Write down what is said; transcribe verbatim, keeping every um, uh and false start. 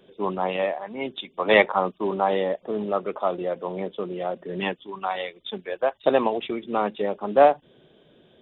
做那些安尼几个来看做那些都那个考虑啊，中间做的啊，对面做那些区别的，现在冇休息那些看的。